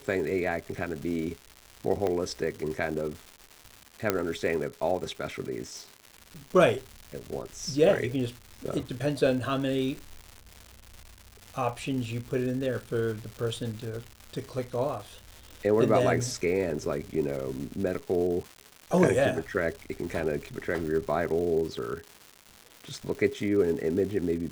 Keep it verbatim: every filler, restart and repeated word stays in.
thing the A I can kind of be more holistic and kind of have an understanding of all the specialties right at once. Yeah, right? You can just so. It depends on how many options you put in there for the person to to click off. And what and about then, like scans, like, you know, medical? Oh yeah. Keep a track. It can kind of keep a track of your vitals, or just look at you and image and maybe